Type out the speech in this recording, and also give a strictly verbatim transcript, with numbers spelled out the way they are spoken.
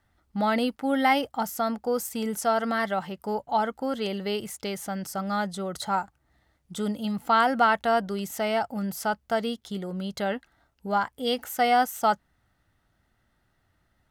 मणिपुरलाई असमको सिलचरमा रहेको अर्को रेलवे स्टेसनसँग जोड्छ, जुन इम्फालबाट दुई सय उन्सत्तरी किलोमिटर वा एक सय सत।